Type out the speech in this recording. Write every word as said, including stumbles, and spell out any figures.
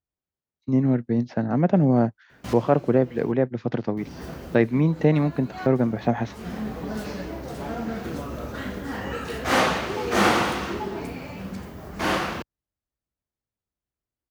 اتنين وأربعين سنة عامة. هو هو خارق ولعب ولعب لفترة طويلة. طيب مين تاني ممكن تختاره جنب حسام حسن؟